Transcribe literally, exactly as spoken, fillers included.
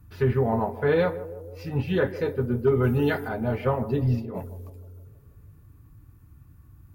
Séjour en enfer, Shinji accepte de devenir un agent d'Elysion.